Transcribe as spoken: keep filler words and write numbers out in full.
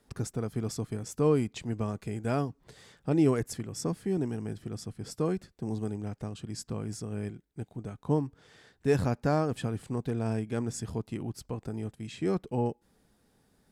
פודקאסט על הפילוסופיה הסטואית, שמי ברק קידר. אני יועץ פילוסופי, אני מלמד פילוסופיה סטואית. אתם מוזמנים לאתר שלי סטואה ישראל נקודה קום. דרך האתר אפשר לפנות אליי גם לשיחות ייעוץ פרטניות ואישיות, או